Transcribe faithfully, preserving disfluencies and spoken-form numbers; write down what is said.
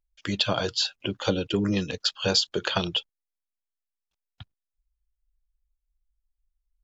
Später als "The Caledonian Express" bekannt.